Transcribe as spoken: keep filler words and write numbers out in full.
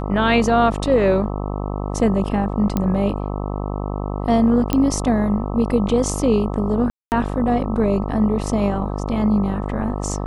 "Nye's off too," said the captain to the mate. And looking astern, we could just see the little Aphrodite brig under sail, standing after us.